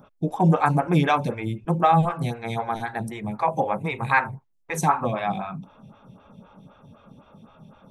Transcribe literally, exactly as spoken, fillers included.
cũng không được ăn bánh mì đâu, tại vì lúc đó nhà nghèo mà làm gì mà có ổ bánh mì mà ăn. Cái xong rồi ờ,